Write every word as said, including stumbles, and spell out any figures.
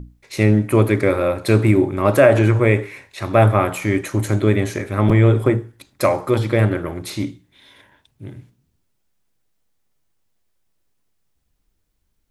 先做这个遮蔽物，然后再来就是会想办法去储存多一点水分，他们又会找各式各样的容器。嗯。